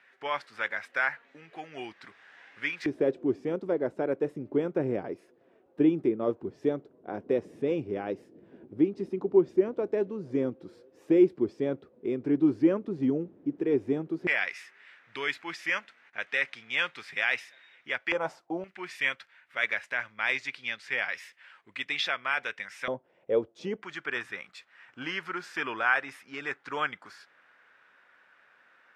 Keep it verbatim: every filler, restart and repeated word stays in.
dispostos a gastar um com o outro. vinte e sete por cento vai gastar até cinquenta reais, trinta e nove por cento até cem reais, vinte e cinco por cento até duzentos, seis por cento entre duzentos e um e trezentos reais, dois por cento até quinhentos reais e apenas um por cento vai gastar mais de quinhentos reais. O que tem chamado a atenção é o tipo de presente: livros, celulares e eletrônicos.